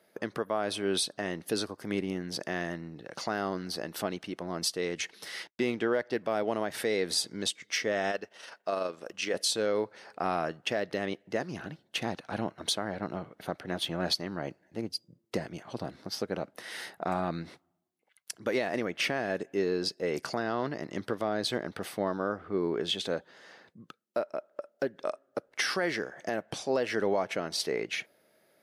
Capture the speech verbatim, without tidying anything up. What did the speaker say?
improvisers and physical comedians and clowns and funny people on stage, being directed by one of my faves, Mister Chad of Jetso, uh, Chad Dami- Damiani? Chad, I don't, I'm sorry, I don't know if I'm pronouncing your last name right. I think it's Damiani. Hold on, let's look it up. Um, but yeah, anyway, Chad is a clown, an improviser, and performer who is just a, a, a, a, a treasure and a pleasure to watch on stage.